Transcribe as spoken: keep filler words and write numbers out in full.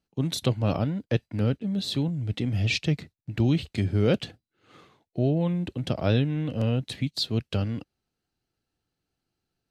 uns doch mal an, at nerdemission mit dem Hashtag durchgehört. Und unter allen äh, Tweets wird dann